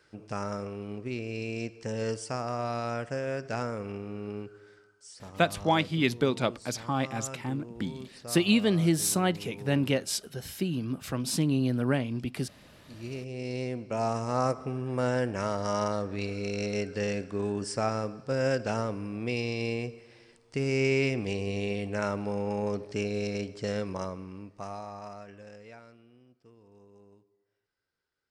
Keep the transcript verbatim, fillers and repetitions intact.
That's why he is built up as high as can be. So even his sidekick then gets the theme from Singing in the Rain, because Ye Brahmana Veda Gusabba Dhamme Te Me Namo Te Jamam Palayantu.